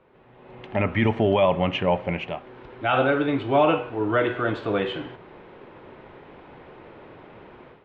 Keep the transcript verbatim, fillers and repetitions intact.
and a beautiful weld once you're all finished up. Now that everything's welded, we're ready for installation.